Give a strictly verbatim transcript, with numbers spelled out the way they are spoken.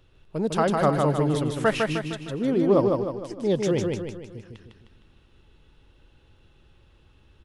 When the time, the time comes, I'll bring you some fresh meat. meat. I really will. Give me a drink. drink.